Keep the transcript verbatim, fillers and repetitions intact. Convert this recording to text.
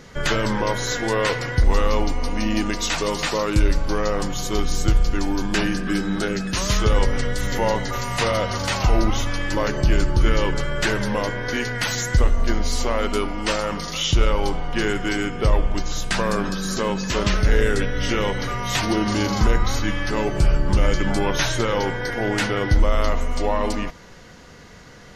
Them I swear, well, clean Excel diagrams as if they were made in Excel. Fuck fat hoes like Adele. Get my dick stuck inside a lamp shell. Get it out with sperm cells and hair gel. Swim in Mexico, Mademoiselle point and laugh while he